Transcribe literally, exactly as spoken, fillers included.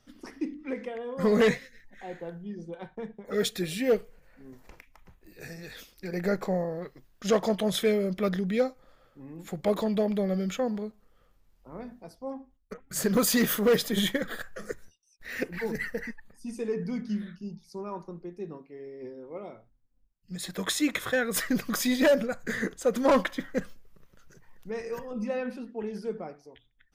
Triple carrément. Ouais. Ah, t'abuses là. Ouais, je te jure. Mm. Il y a les gars, quand... genre quand on se fait un plat de loubia, mm. faut pas qu'on dorme dans la même chambre. Ah ouais, à ce point? C'est nocif, ouais, je te jure. Bon, si c'est les deux qui, qui, qui sont là en train de péter, donc euh, voilà. Mais c'est toxique, frère, c'est l'oxygène là. Ça te manque, tu. Mais on dit la même chose pour les œufs, par exemple.